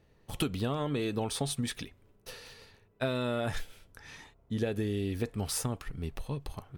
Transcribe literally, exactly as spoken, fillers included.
porte bien, mais dans le sens musclé. Euh, il a des vêtements simples mais propres,